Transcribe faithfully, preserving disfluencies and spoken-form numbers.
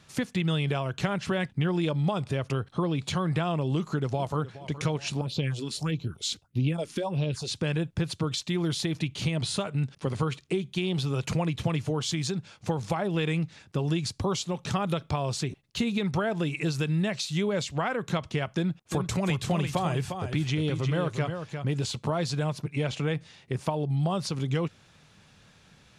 fifty million dollars contract nearly a month after Hurley turned down a lucrative offer to coach the Los Angeles Lakers. The N F L has suspended Pittsburgh Steelers safety Cam Sutton for the first eight games of the twenty twenty-four season for violating the league's personal conduct policy. Keegan Bradley is the next U S Ryder Cup captain for twenty twenty-five. The P G A of America made the surprise announcement yesterday. It followed months of negotiations.